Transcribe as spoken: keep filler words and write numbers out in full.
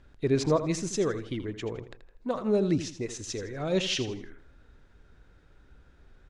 "It is not necessary," he rejoined. "Not in the least necessary, I assure you."